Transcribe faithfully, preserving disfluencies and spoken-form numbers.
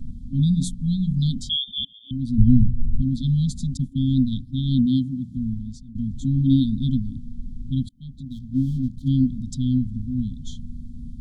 When in the spring of nineteen eighty, he was interested to find that high naval authorities in both Germany and Italy had expected that war would come at the time of the voyage.